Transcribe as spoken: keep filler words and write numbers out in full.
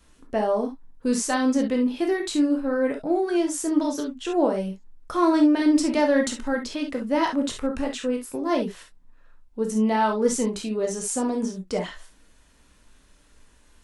Bell, whose sounds had been hitherto heard only as symbols of joy, calling men together to partake of that which perpetuates life, was now listened to as a summons of death.